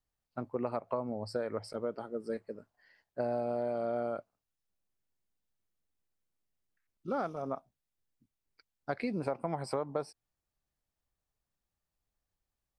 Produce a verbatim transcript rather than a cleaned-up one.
كان كلها ارقام ووسائل وحسابات وحاجات زي كده. آه لا لا لا، اكيد مش ارقام وحسابات بس.